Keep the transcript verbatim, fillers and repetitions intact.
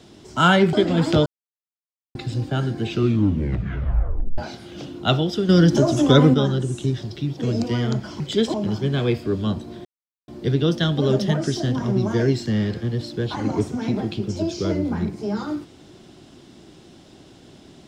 I've hit myself because I found it to show you. I've also noticed that subscriber bell notifications keeps going down, just and it's been that way for a month. If it goes down below ten percent, I'll be very sad, and especially if people keep on subscribing for me.